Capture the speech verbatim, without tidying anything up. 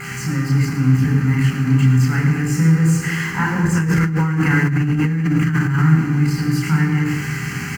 International Indigenous Radio Service, uh, also through Warringah and Media in Canada in Western Australia.